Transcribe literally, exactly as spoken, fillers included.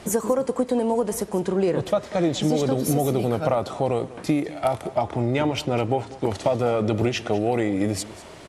за хората, които не могат да се контролират. Но това така ли, че могат да, могат да го направят хора? Ти, ако, ако нямаш наработка в това да, да броиш калории и да